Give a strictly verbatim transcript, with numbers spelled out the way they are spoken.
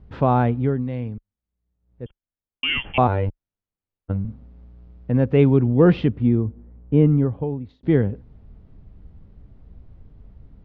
your name, that they and that they would worship you in your Holy Spirit.